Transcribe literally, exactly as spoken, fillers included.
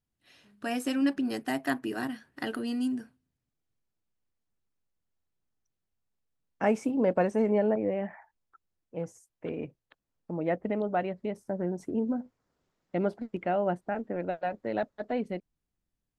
Puede ser una piñata de capibara, algo bien lindo. Ay, sí, me parece genial la idea. Este, como ya tenemos varias fiestas encima, hemos practicado bastante, ¿verdad? El arte de la plata y sería